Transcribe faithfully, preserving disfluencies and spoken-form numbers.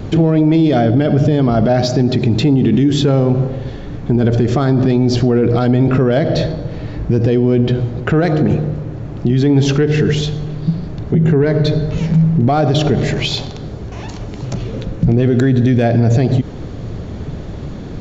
touring me. I have met with them. I've asked them to continue to do so, and that if they find things where I'm incorrect, that they would correct me using the Scriptures. We correct by the Scriptures. And they've agreed to do that, and I thank you.